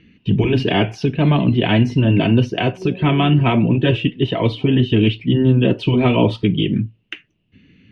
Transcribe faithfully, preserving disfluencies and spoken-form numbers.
Die Bundesärztekammer und die einzelnen Landesärztekammern haben unterschiedlich ausführliche Richtlinien dazu herausgegeben.